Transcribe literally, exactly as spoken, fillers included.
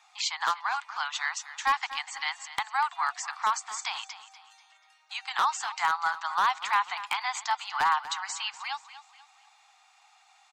on road closures, traffic incidents, and roadworks across the state. You can also download the Live Traffic N S W app to receive real